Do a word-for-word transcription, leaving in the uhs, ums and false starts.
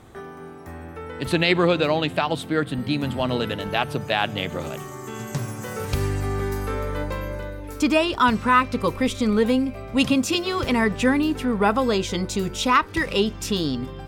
It's a neighborhood that only foul spirits and demons want to live in, and that's a bad neighborhood. Today on Practical Christian Living, we continue in our journey through Revelation to chapter eighteen,